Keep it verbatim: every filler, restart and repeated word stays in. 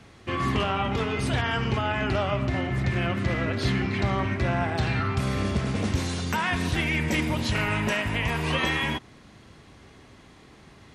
Flowers and my love hope never to come back. I see people turn their heads and